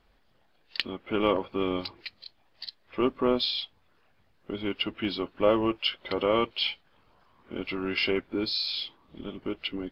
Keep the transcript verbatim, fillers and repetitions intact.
the pillar of the drill press with your two pieces of plywood cut out. We have to reshape this a little bit to make